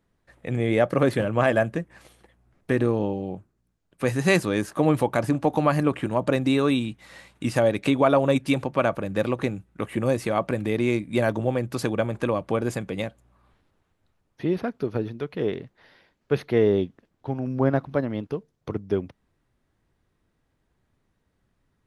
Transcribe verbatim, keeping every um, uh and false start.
en mi vida profesional más adelante, pero pues es eso, es como enfocarse un poco más en lo que uno ha aprendido y, y saber que igual aún hay tiempo para aprender lo que, lo que uno deseaba aprender y, y en algún momento seguramente lo va a poder desempeñar. Sí, exacto. O sea, yo siento que, pues que con un buen acompañamiento por- de un